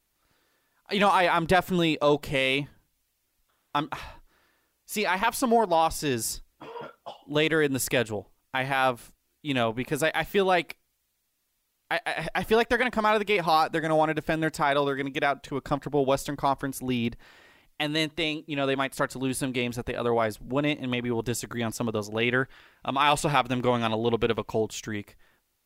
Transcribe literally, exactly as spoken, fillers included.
You know, I, I'm definitely okay. I'm see, I have some more losses later in the schedule. I have, you know, because I, I feel like I, I, I feel like they're going to come out of the gate hot. They're going to want to defend their title. They're going to get out to a comfortable Western Conference lead, and then think, you know, they might start to lose some games that they otherwise wouldn't, and maybe we'll disagree on some of those later. Um, I also have them going on a little bit of a cold streak.